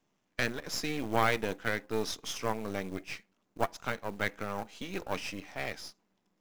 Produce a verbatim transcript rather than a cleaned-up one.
And let's see why the character's strong language, what kind of background he or she has.